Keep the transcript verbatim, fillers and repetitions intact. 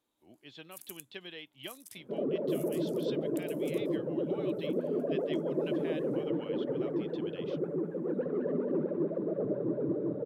is enough to intimidate young people into a specific kind of behavior or loyalty that they wouldn't have had otherwise without the intimidation.